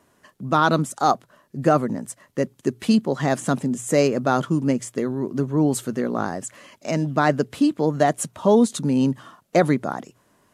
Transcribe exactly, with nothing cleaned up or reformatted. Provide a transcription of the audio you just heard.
bottoms-up governance, that the people have something to say about who makes their the rules for their lives. And by the people, that's supposed to mean everybody.